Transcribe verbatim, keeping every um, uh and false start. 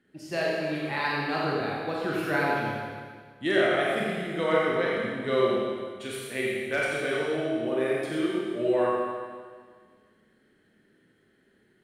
Instead, can we add another back? What's your strategy? Yeah, I think you can go either way. You can go just, hey, best available, one and two, or